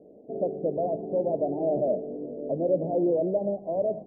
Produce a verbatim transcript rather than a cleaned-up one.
सबसे बड़ा शोभा बनाया है। और मेरे भाइयों, अल्लाह ने औरत